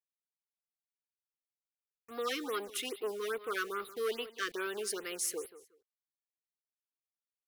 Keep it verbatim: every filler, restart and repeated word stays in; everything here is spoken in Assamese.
মই মন্ত্ৰী ওঙৰ পৰামৰ্শৱলীক আদৰণি জনাইছো।